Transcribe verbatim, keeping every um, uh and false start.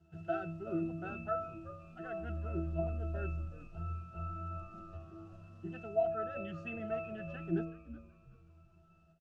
Bad food. I'm a bad person. I got good food, so I'm a good person. You get to walk right in. You see me making your chicken. This